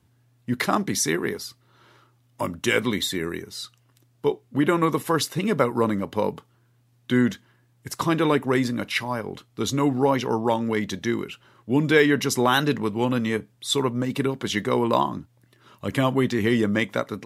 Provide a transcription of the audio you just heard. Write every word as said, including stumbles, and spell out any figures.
You can't be serious. I'm deadly serious. But we don't know the first thing about running a pub. Dude, it's kind of like raising a child. There's no right or wrong way to do it. One day you're just landed with one and you sort of make it up as you go along. I can't wait to hear you make that little